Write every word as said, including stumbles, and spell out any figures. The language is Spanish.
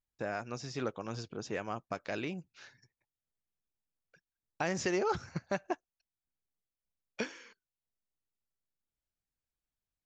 O sea, no sé si lo conoces, pero se llama Pacali. Ah, ¿en serio?